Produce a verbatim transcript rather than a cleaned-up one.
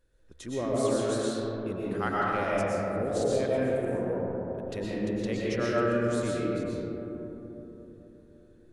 The two officers, in cocked hats and full staff uniform, attended to take charge of the proceedings.